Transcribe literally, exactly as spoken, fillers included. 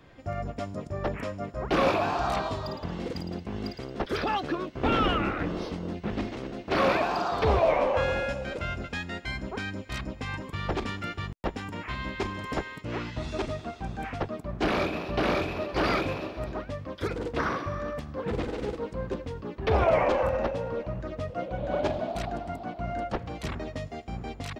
Falcon Punch!